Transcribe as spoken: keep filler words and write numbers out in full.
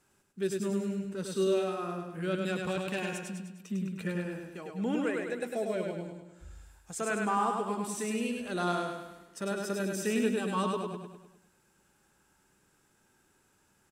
Hvis nogen, der sidder og hører den her podcast, de kan... Jo, Moonraker, den der foregår i rummet. Og så er der en meget berømt scene, eller... Så er der, så er der en scene, der er meget berømt.